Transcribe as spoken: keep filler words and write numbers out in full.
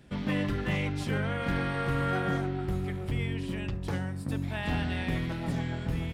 Mid-nature, confusion turns to panic.